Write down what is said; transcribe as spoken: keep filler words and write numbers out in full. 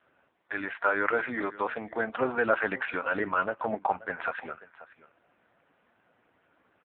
El estadio recibió dos encuentros de la selección alemana como compensación.